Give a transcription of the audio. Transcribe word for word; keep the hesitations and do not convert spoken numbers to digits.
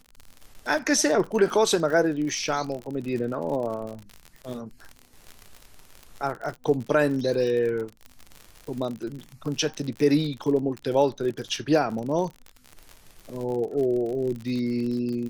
Anche se alcune cose magari riusciamo, come dire, no, a, a- a- a comprendere, insomma, d- concetti di pericolo molte volte li percepiamo, no? O, o- o di